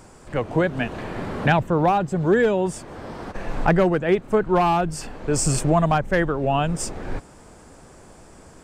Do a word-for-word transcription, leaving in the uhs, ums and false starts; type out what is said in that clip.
equipment. Now for rods and reels, I go with eight foot rods. This is one of my favorite ones.